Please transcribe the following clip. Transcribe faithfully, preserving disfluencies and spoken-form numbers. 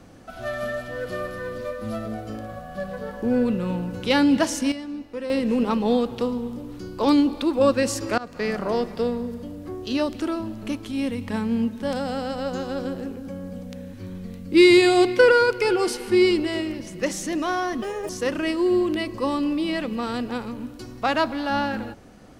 Uno que anda siempre en una moto con tubo de escape roto y otro que quiere cantar y otro que los fines de semana se reúne con mi hermana para hablar